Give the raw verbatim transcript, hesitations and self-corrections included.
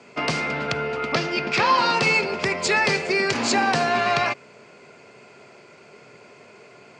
When you can't even picture your future.